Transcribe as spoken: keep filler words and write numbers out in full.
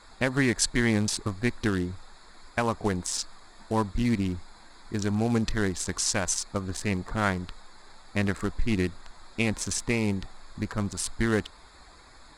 Every experience of victory, eloquence, or beauty is a momentary success of the same kind, and if repeated and sustained, becomes a spirit